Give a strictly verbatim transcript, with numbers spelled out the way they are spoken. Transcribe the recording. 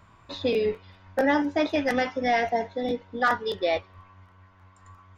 issue, mobilization and maintenance are generally not needed.